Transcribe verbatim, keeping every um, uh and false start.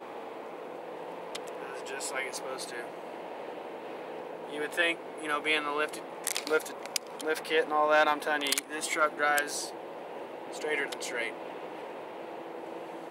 It's just like it's supposed to. You would think, you know, being the lifted, lifted, lift kit and all that, I'm telling you, this truck drives straighter than straight.